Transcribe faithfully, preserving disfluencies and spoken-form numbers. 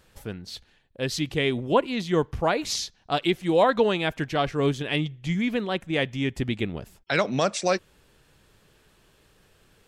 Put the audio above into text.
Dolphins. Uh, C K, what is your price uh, if you are going after Josh Rosen, and do you even like the idea to begin with? I don't much like